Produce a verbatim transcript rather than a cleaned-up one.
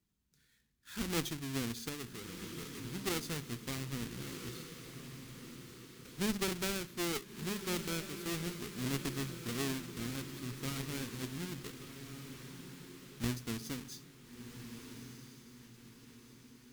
How much are you going to sell it for? If you bought something for five hundred dollars, who's going to buy it for, who's going to buy it for four hundred dollars? When they could just go and have it for five hundred dollars and use it. Makes no sense.